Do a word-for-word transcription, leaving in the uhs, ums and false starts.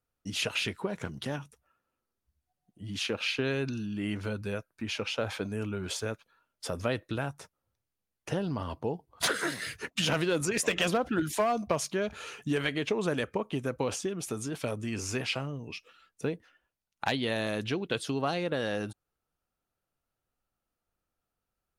il cherchait quoi comme carte? Il cherchait les vedettes, puis il cherchait à finir le set. Ça devait être plate. Tellement pas. Puis j'ai envie de dire, c'était quasiment plus le fun parce qu'il y avait quelque chose à l'époque qui était possible, c'est-à-dire faire des échanges. Tu sais, hey, euh, Joe, t'as-tu ouvert... Euh,